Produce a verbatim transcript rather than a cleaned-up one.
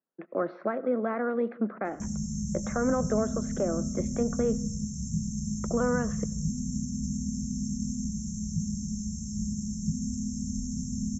or slightly laterally compressed. The terminal dorsal scales distinctly pleuros